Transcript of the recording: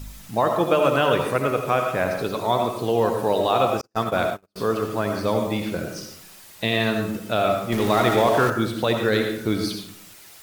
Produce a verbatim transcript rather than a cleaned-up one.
Marco Bellinelli, friend of the podcast, is on the floor for a lot of this comeback when the Spurs are playing zone defense. And, uh, you know, Lonnie Walker, who's played great, who's